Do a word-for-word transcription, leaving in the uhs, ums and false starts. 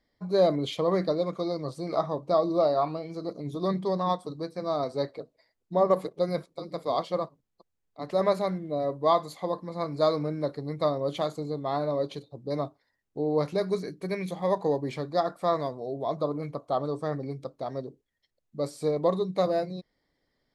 حد من الشباب يكلمك يقول لك نازلين القهوة بتاع، قول له لا يا عم، انزل انزلوا انتوا وانا اقعد في البيت هنا اذاكر. مرة في التانية في التالتة في العشرة هتلاقي مثلا بعض اصحابك مثلا زعلوا منك ان انت ما بقتش عايز تنزل معانا، ما بقتش تحبنا. وهتلاقي الجزء التاني من صحابك هو بيشجعك فعلا ومقدر اللي انت بتعمله وفاهم اللي انت بتعمله. بس برضو انت يعني